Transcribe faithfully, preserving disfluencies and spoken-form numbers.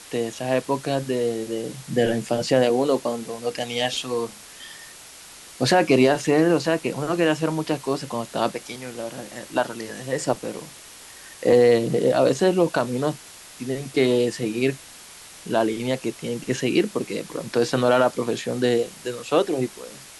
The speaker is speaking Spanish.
de esas épocas de, de, de la infancia de uno, cuando uno tenía eso. O sea, quería hacer, o sea, que uno quería hacer muchas cosas cuando estaba pequeño, la, la realidad es esa, pero eh, a veces los caminos tienen que seguir la línea que tienen que seguir, porque de pronto esa no era la profesión de, de nosotros, y pues